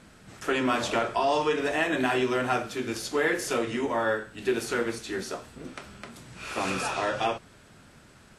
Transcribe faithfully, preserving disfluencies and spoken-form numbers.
pretty much got all the way to the end, and now you learn how to do the squared, so you are you did a service to yourself. Thumbs are up.